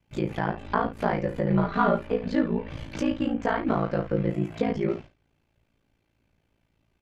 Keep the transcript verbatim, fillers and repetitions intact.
के साथ outside a cinema house in Juhu, taking time out of a busy schedule